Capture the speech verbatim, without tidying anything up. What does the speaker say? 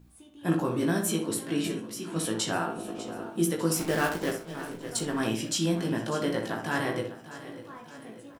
în combinație cu sprijinul psihosocial, este considerat de cele mai eficiente metode de tratare a depresiei.